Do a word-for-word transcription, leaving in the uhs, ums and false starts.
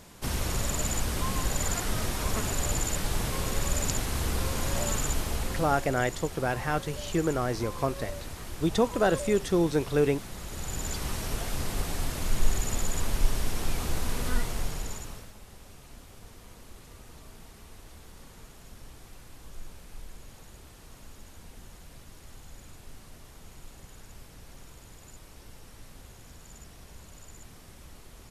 Clark and I talked about how to humanize your content. We talked about a few tools including